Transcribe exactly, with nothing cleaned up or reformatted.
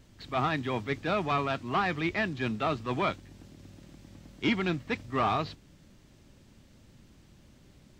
behind your Victor while that lively engine does the work. Even in thick grass,